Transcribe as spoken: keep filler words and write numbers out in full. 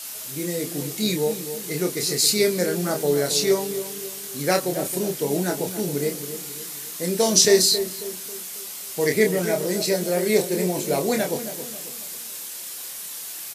viene de cultivo, es lo que se siembra en una población y da como fruto una costumbre. Entonces, por ejemplo, en la provincia de Entre Ríos tenemos la buena costumbre